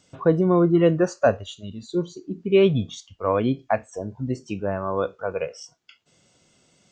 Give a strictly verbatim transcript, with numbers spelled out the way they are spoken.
Необходимо выделять достаточные ресурсы и периодически проводить оценку достигаемого прогресса.